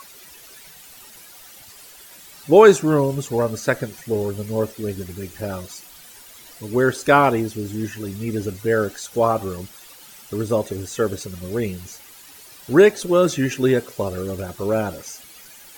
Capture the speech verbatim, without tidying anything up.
Loy's rooms were on the second floor in the north wing of the big house, but where Scotty's was usually neat as a barracks squad room, the result of his service in the Marines, Rick's was usually a clutter of apparatus.